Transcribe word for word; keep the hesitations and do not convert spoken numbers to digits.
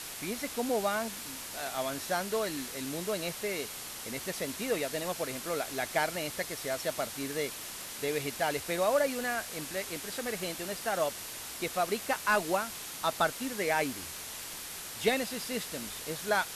Fíjense cómo van avanzando el, el mundo en este, en este sentido. Ya tenemos, por ejemplo, la, la carne esta que se hace a partir de, de vegetales. Pero ahora hay una empresa emergente, una startup, que fabrica agua a partir de aire. Genesis Systems es la